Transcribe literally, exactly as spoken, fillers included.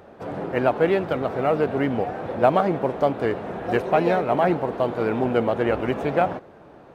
En la Feria Internacional de Turismo, la más importante de España, la más importante del mundo en materia turística.